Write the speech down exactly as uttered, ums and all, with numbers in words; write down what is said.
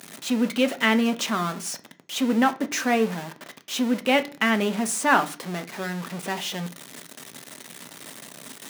She would give Annie a chance. She would not betray her. She would get Annie herself to make her own confession.